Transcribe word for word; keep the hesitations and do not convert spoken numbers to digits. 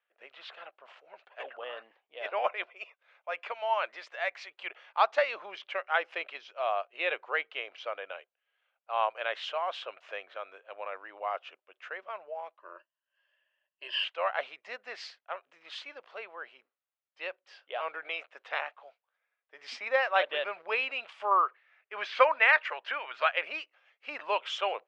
They just got to perform better. A win, yeah. You know what I mean? Like, come on, just execute. I'll tell you who's turn. I think is uh, he had a great game Sunday night, um, and I saw some things on the when I rewatched it. But Trayvon Walker is start. He did this. I don't, did you see the play where he dipped yeah. underneath the tackle? Did you see that? Like we've been waiting for. It was so natural too. It was like, and he he looked so